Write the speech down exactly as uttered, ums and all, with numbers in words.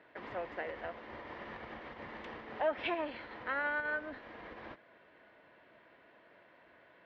I'm so excited though. Okay, um,